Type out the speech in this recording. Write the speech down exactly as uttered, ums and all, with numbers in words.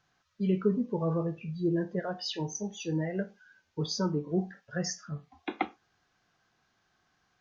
Il est connu pour avoir étudié l'interaction fonctionnelle au sein des groupes restreints.